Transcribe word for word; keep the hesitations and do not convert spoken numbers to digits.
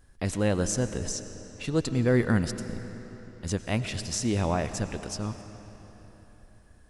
As Layla said this, she looked at me very earnestly, as if anxious to see how I accepted this offer.